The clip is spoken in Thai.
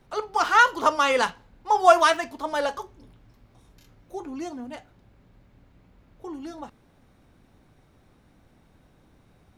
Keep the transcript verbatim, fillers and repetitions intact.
แล้วมาห้ามกูทำไมล่ะมาโวยวายใส่กูทำไมล่ะก็กูรู้เรื่องแล้วเนี่ยกูรู้เรื่องป่ะ